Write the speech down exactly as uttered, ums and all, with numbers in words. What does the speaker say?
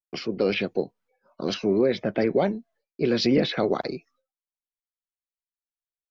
al sud del Japó, el sud-oest de Taiwan i les illes Hawaii.